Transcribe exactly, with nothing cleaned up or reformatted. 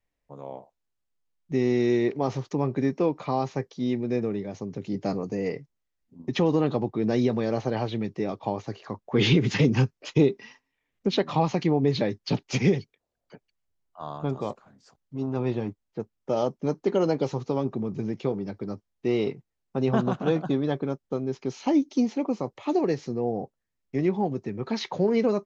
ほど。で、まあソフトバンクで言うと川崎宗則がその時いたので、うん。でちょうどなんか僕内野もやらされ始めて、あ、川崎かっこいいみたいになって、そしたら川崎もメジャー行っちゃって、ああ、なんか確かにそっみんなメジャー行っちゃったってなってからなんかソフトバンクも全然興味なくなって、まあ、日本のプロ野球か。見なくなったんですけど、最近それこそパドレスのユニフォームって昔紺色だっ